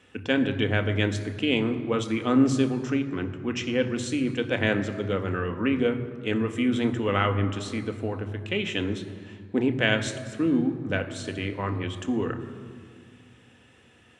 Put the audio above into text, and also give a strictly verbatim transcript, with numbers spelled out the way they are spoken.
pretended to have against the king was the uncivil treatment which he had received at the hands of the governor of Riga in refusing to allow him to see the fortifications when he passed through that city on his tour.